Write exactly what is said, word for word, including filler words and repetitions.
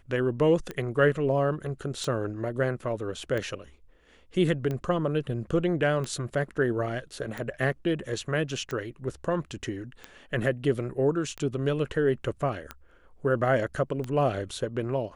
They were both in great alarm and concern, my grandfather especially. He had been prominent in putting down some factory riots and had acted as magistrate with promptitude and had given orders to the military to fire, whereby a couple of lives had been lost.